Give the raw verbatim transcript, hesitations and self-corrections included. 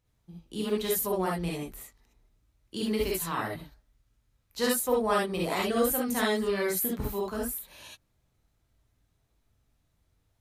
even just for one minute, even if it's hard. Just for one minute. I know sometimes we're super focused